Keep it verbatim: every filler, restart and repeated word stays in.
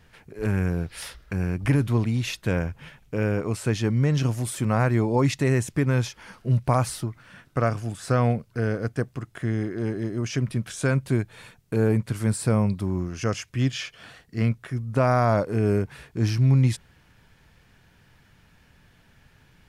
uh, uh, gradualista, uh, ou seja, menos revolucionário, ou isto é apenas um passo para a revolução, uh, até porque uh, eu achei muito interessante a intervenção do Jorge Pires, em que dá uh, as munições